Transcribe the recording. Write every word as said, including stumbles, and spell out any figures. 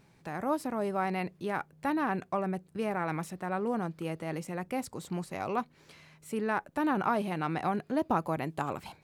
tai Roosa Roivainen ja tänään olemme vierailemassa täällä Luonnontieteellisellä keskusmuseolla, sillä tänään aiheenamme on lepakoiden talvi.